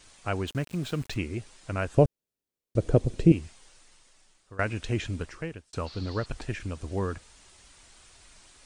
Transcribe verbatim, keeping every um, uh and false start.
I was making some tea, and I thought of a cup of tea. Her agitation betrayed itself in the repetition of the word.